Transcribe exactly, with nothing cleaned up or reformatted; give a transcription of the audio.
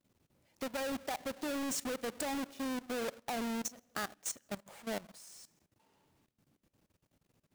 The road that begins with a donkey will end at a cross.